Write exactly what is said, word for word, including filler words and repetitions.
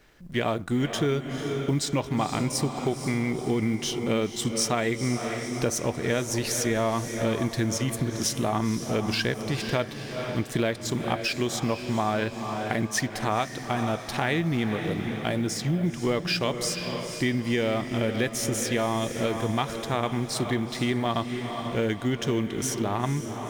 Ja, Goethe uns nochmal anzugucken und äh, zu zeigen, dass auch er sich sehr äh, intensiv mit Islam äh, beschäftigt hat. Und vielleicht zum Abschluss nochmal ein Zitat einer Teilnehmerin eines Jugendworkshops, den wir äh, letztes Jahr äh, gemacht haben zu dem Thema äh, Goethe und Islam.